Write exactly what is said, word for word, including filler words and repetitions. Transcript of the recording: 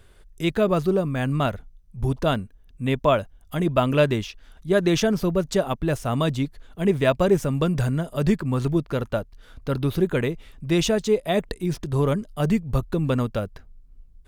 एका बाजूला म्यानमार, भूतान, नेपाळ आणि बांगलादेश या देशांसोबतच्या आपल्या सामाजिक आणि व्यापारी संबंधांना अधिक मजबूत करतात, तर दुसरीकडे देशाचे ॲक्ट ईस्ट धोरण अधिक भक्कम बनवतात.